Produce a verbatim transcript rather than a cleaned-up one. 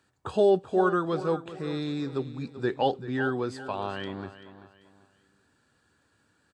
Cole Porter was okay. The wheat, the alt beer was fine.